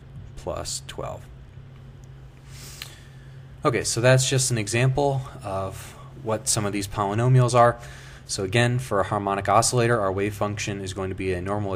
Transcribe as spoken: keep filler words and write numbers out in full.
plus twelve. Okay, so that's just an example of what some of these polynomials are. So again, for a harmonic oscillator, our wave function is going to be a normal